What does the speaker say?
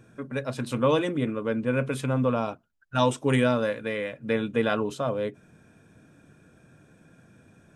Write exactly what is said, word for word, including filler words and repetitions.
hacia el soldado del invierno, vendría represionando la, la oscuridad de, de, de- de la luz, ¿sabes?